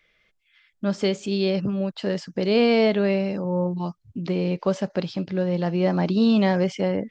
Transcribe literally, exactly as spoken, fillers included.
No sé si es mucho de superhéroes o de cosas, por ejemplo, de la vida marina. A veces